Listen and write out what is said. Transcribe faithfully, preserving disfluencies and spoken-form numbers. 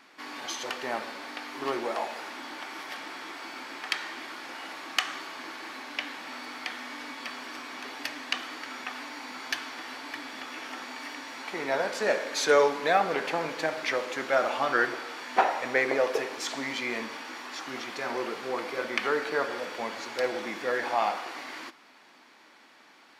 Stuck down really well. Okay, now that's it. So now I'm going to turn the temperature up to about one hundred, and maybe I'll take the squeegee and squeegee it down a little bit more. You've got to be very careful at that point because the bed will be very hot.